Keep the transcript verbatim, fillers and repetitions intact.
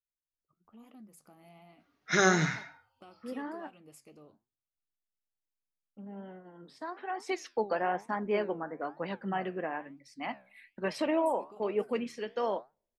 どんくらいあるんですかね。はあ。記憶はあるんですけど。うん、サンフランシスコからサンディエゴまでがごひゃくマイルぐらいあるんですね。だからそれをこう横にすると、